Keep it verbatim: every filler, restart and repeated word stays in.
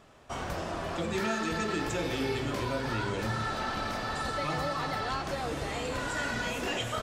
咁點咧？你跟住之後你要點樣俾翻佢哋咧？我哋冇話人啦，所以我仔。